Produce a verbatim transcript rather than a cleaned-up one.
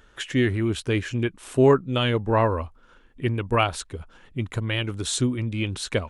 Next year, he was stationed at Fort Niobrara in Nebraska in command of the Sioux Indian Scouts.